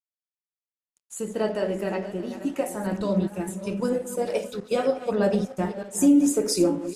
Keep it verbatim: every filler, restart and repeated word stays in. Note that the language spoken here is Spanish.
Se trata de características anatómicas que pueden ser estudiados por la vista, sin disección.